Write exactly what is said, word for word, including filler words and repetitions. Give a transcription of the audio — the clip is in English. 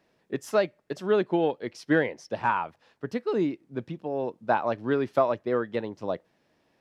It's like, it's a really cool experience to have, particularly the people that like really felt like they were getting to like